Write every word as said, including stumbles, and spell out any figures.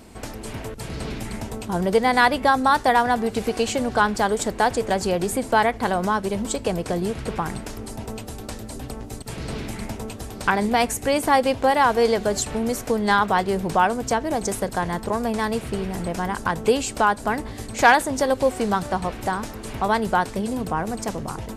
ભાવનગરના નારી ગામમાં તળાવના બ્યુટિફિકેશનનું કામ ચાલુ છતાં ચિત્રા જીઆઈડીસી દ્વારા ઠાલવવામાં આવી રહ્યું છે કેમિકલયુક્ત પાણી. આણંદમાં એક્સપ્રેસ હાઈવે પર આવેલ વજભૂમિ સ્કૂલના વાલીઓએ હોબાળો મચાવ્યો. રાજ્ય સરકારના ત્રણ મહિનાની ફી ન લેવાના આદેશ બાદ પણ શાળા સંચાલકો ફી માંગતા હોવાની વાત કહીને હોબાળો મચાવવામાં આવ્યો.